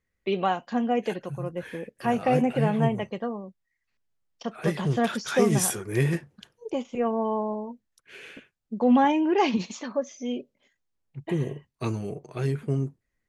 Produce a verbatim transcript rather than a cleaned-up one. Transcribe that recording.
今考えてるところです。買い替えなきゃならないんだけど、ちょっと脱落しそうな。高いですよね。高いですよ。ごまん円ぐらいにしてほしい。僕も、あの、iPhone